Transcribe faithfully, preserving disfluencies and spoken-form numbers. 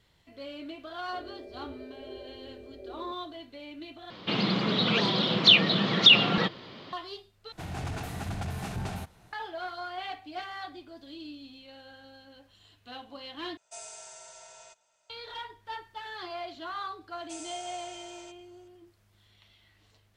Bébé, mes braves hommes, vous tombez, bébé, mes braves. Allô et Pierre des Gaudries, pour boire un tantin et Jean Collinet.